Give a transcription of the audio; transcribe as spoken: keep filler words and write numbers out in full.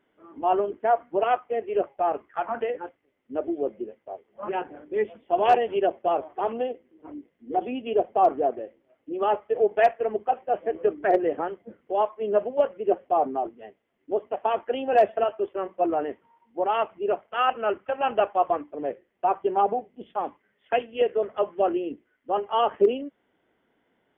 मालूम था बुराकें दी रफ्तार घट है, नबूवत दी रफ्तार सवारें दी रफ्तार कम है, नबी दी रफ्तार ज्यादा है। निवास्ते वो बैतुल मुक़द्दस से जो पहले हन वो अपनी नबूवत दी रफ्तार नाल जाए। मुस्तफा करीम अलैहिस्सलातु वस्सलाम अल्लाह ने बुराक दी रफ्तार नाल चलन दा पाबंद फरमाए ताकि महबूब की शान सय्यदुल अव्वलीन वल आखिरीन